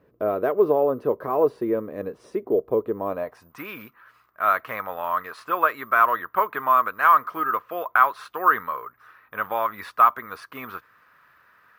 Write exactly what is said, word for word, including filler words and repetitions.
Uh, that was all until Colosseum and its sequel, Pokemon X D, uh, came along. It still let you battle your Pokemon, but now included a full-out story mode. It involved you stopping the schemes of